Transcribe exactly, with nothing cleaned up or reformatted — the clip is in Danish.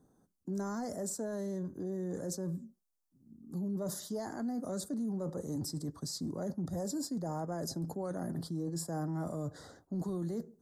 Nej, altså, øh, altså hun var fjern, ikke? Også fordi hun var på antidepressiver. Ikke? Hun passede sit arbejde som kordegn og kirkesanger, og hun kunne jo ligge